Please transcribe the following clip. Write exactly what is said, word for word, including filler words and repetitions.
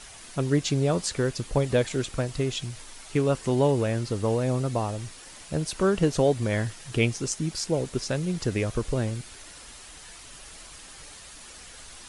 On reaching the outskirts of Poindexter's plantation, he left the lowlands of the Leona bottom, and spurred his old mare against the steep slope ascending to the upper plain.